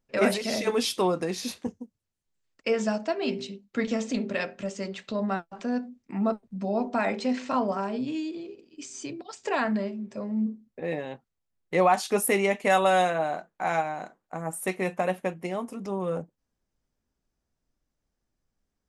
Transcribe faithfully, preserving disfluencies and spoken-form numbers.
Eu acho que é... Existimos todas. Exatamente. Porque, assim, para para ser diplomata, uma boa parte é falar e, e se mostrar, né? Então, É. Eu acho que eu seria aquela. A, a secretária fica dentro do,